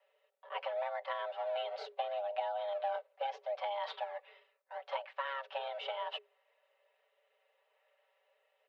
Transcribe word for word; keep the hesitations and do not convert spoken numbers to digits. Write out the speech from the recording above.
I can remember times when me and Spinny would go in and do a piston test or, or take five camshafts.